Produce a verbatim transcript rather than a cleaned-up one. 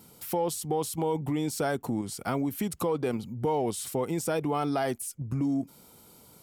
four small small green circles and we fit call them balls for inside one light blue